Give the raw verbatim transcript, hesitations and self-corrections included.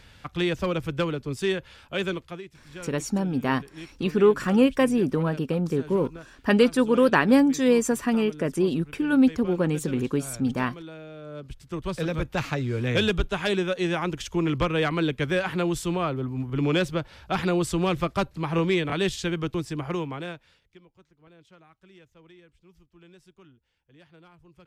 제가 심합니다. 이후로 강일까지 이동하기가 힘들고 반대쪽으로 남양주에서 상일까지 육 킬로미터 구간에서 밀리고 있습니다. إلا بالتحيل إلا بالتحيل إذا إذا عندك شكون البرة يعمل لك كذا إحنا والصومال بالمناسبة إحنا والصومال فقط محرومين علاش الشباب التونسي محروم معناها كما قلت لك معناها إن شاء الله عقلية ثورية باش نثبتوا للناس الكل اللي إحنا نعرفوا